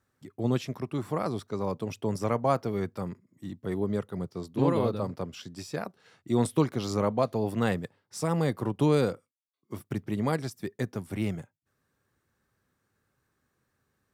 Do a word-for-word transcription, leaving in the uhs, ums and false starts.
И он очень крутую фразу сказал о том, что он зарабатывает там, и по его меркам это Ну здорово, да, там, да. там шестьдесят, и он столько же зарабатывал в найме. Самое крутое в предпринимательстве– это время.